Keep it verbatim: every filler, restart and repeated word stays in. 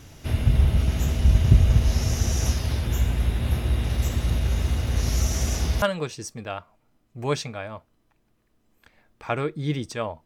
하는 것이 있습니다. 무엇인가요? 바로 일이죠.